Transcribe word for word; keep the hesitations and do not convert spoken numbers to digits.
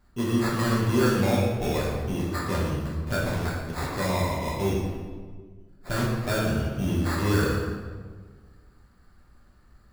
It is my dear Malfoy he exclaimed, catching at the straw of hope. Thank heaven he is here.